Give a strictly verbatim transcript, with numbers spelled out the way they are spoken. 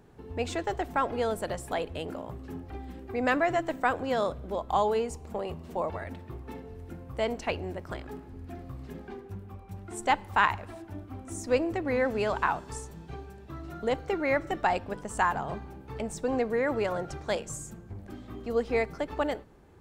Make sure that the front wheel is at a slight angle. Remember that the front wheel will always point forward. Then tighten the clamp. Step five. Swing the rear wheel out. Lift the rear of the bike with the saddle and swing the rear wheel into place. You will hear a click when it